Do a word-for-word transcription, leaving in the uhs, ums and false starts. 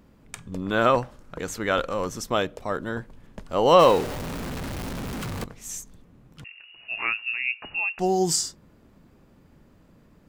No. I guess we got it. Oh, is this my partner? Hello. Bulls.